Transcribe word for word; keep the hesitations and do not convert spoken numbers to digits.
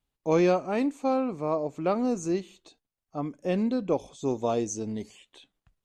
Euer Einfall war auf lange Sicht am Ende doch so weise nicht.